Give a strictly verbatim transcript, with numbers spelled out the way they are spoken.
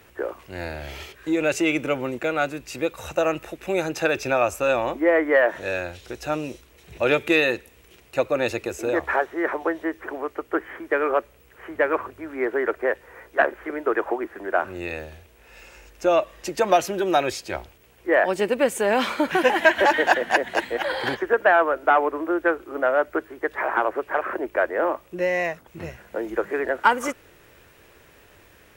예. 이은하 씨 얘기 들어보니까 아주 집에 커다란 폭풍이 한 차례 지나갔어요. 예, 예. 예. 그 참 어렵게 겪어내셨겠어요. 이제 다시 한번 이제 지금부터 또 시작을 시작을 하기 위해서 이렇게 열심히 노력하고 있습니다. 예. 저 직접 말씀 좀 나누시죠. 예. 어제도 뵀어요. 그래서 나보다도 저 은하가 또 진짜 잘 알아서 잘 하니까요. 네. 네. 이렇게 그냥 아버지.